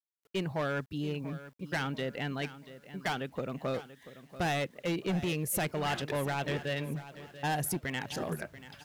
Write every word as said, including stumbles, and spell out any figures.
in horror being horror being grounded and like grounded, and, grounded, quote unquote, grounded, quote unquote, but in being psychological rather than uh, supernatural. supernatural.